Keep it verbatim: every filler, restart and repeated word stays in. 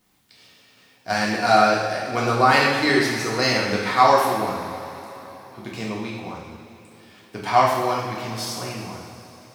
And uh, when the Lion appears, he's the Lamb, the powerful one who became a weak one, the powerful one who became a slain one.